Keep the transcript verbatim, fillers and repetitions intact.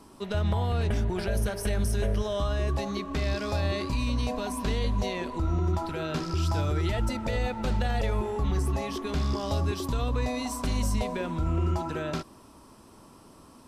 Домой уже совсем светло, это не первое и не последнее утро, что я тебе подарю. Мы слишком молоды, чтобы вести себя мудро.